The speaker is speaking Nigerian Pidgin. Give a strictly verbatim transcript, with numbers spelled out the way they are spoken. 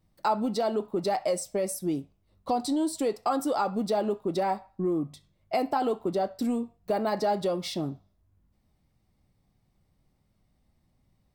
Abuja-Lokoja Expressway. Continue straight onto Abuja-Lokoja Road. Enter Lokoja through Ganaja Junction.